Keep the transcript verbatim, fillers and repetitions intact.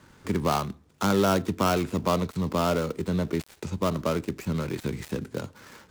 κρυβά. Αλλά και πάλι θα πάω να ξαναπάρω, ήταν απίστευτο, θα πάω να πάρω και πιο νωρίς, όχι στις έντεκα.